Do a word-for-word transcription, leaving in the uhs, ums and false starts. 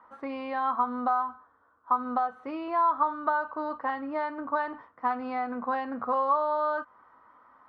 Sia hamba, hamba sia hamba ku kan yen quen, kan yen quen ko.